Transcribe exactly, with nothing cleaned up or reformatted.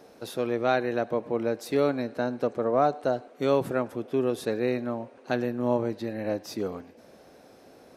a sollevare la popolazione tanto provata e offra un futuro sereno alle nuove generazioni.